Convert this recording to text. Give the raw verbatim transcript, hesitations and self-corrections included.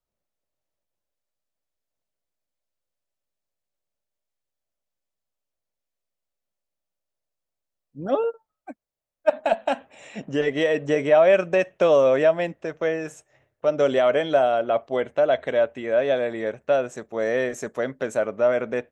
No, llegué, llegué a ver de todo. Obviamente, pues, cuando le abren la, la puerta a la creatividad y a la libertad, se puede, se puede empezar a ver de